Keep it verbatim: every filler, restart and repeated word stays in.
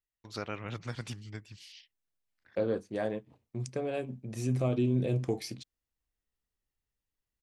Çok zarar verdiler diyeyim ne diyeyim. Evet yani muhtemelen dizi tarihinin en toksik